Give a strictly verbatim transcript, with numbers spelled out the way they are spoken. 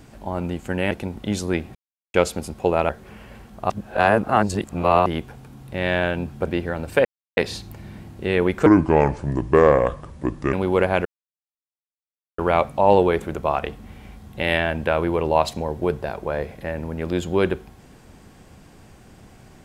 on the Fernandez. I can easily adjustments and pull that out. Uh, and but be here on the face. Yeah, we could have gone from the back, but then we would have had a route all the way through the body, and uh, we would have lost more wood that way. And when you lose wood